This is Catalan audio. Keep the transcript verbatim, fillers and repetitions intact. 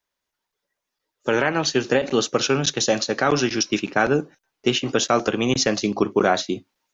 Perdran els seus drets les persones que sense causa justificada deixin passar el termini sense incorporar-s'hi.